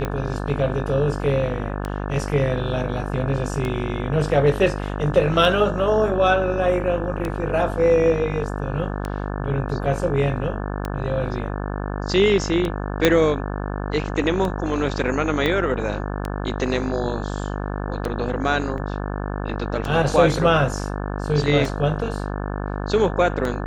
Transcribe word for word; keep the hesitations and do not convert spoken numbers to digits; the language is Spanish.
que puedes explicar de todo, es que es que la relación es así, no, es que a veces entre hermanos, ¿no? Igual hay algún rifirrafe y esto, ¿no? Pero en tu caso bien, ¿no? Lo llevas bien. Sí, sí, pero es que tenemos como nuestra hermana mayor, ¿verdad? Y tenemos otros dos hermanos, en total somos ah, cuatro. Ah, sois más, sois sí. más, ¿cuántos? Somos cuatro,